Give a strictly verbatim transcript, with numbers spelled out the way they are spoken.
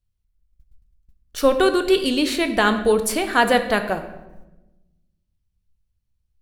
ছোট দুটি ইলিশের দাম পড়ছে হাজার টাকা।